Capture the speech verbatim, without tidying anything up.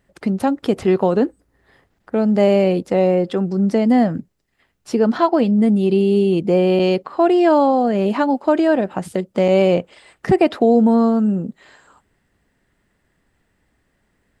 괜찮게 들거든? 그런데 이제 좀 문제는 지금 하고 있는 일이 내 커리어의, 향후 커리어를 봤을 때 크게 도움은